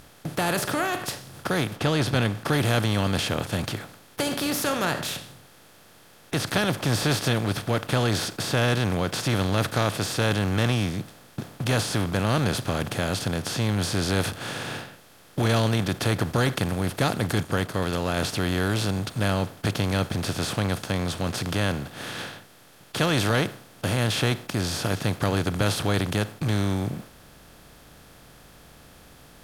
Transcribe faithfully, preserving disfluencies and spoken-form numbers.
That is correct. Great. Kelly, it's been a great having you on the show. Thank you. Thank you so much. It's kind of consistent with what Kelly's said and what Stephen Lefkoff has said and many guests who have been on this podcast, and it seems as if we all need to take a break, and we've gotten a good break over the last three years and now picking up into the swing of things once again. Kelly's right. The handshake is, I think, probably the best way to get new